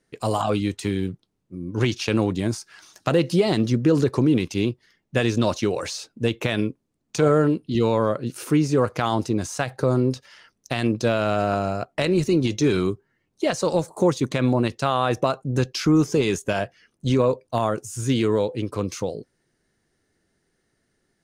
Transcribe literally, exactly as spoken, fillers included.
allow you to reach an audience. But at the end, you build a community that is not yours. They can turn your, freeze your account in a second, and uh, anything you do, yeah, so of course you can monetize, but the truth is that you are zero in control.